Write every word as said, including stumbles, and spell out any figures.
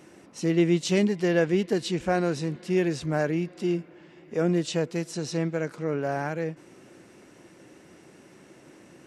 Se le vicende della vita ci fanno sentire smarriti e ogni certezza sembra crollare,